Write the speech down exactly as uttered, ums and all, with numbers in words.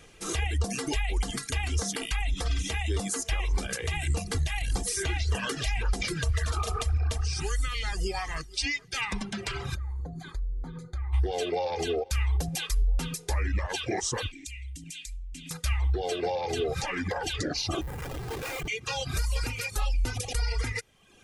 Suena la guarachita. Wow, wow. Baila cosa. Wow, wow. Baila cosa.